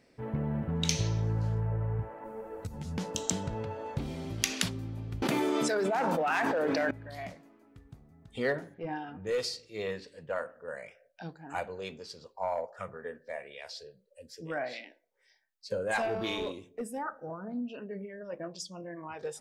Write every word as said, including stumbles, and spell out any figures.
So is that black or a dark gray? Here? Yeah. This is a dark gray. Okay. I believe this is all covered in fatty acid exudates. Right. So that so will be... Is there orange under here? Like, I'm just wondering why this